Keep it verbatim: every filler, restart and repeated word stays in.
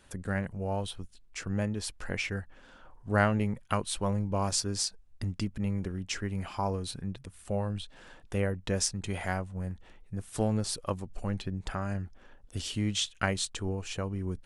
the granite walls with tremendous pressure, rounding out swelling bosses and deepening the retreating hollows into the forms they are destined to have when, in the fullness of appointed time, the huge ice tool shall be with